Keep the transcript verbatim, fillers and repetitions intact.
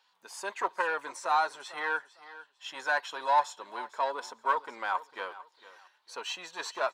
The central pair of incisors here, she's actually lost them. We would call this a broken mouth goat. So she's just got